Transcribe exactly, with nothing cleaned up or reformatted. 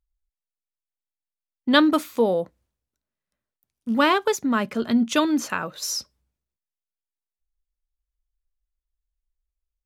Number four. Where was Michael and John's house?